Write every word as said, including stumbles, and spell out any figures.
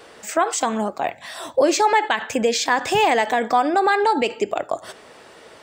Form সংগ্রহ করেন। ওই সময় প্রার্থীদের সাথে এলাকার গণ্যমান্য ব্যক্তিবর্গ